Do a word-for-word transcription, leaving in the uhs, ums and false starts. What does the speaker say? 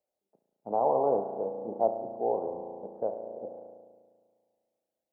And our lake, as we had before in the chest